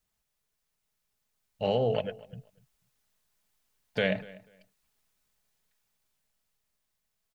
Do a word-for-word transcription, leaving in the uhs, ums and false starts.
哦，我的对。